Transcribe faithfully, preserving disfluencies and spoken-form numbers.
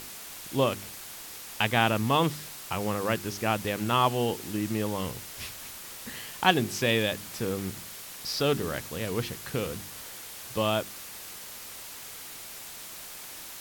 look, I got a month. I want to write this goddamn novel. Leave me alone. I didn't say that to him so directly. I wish I could. But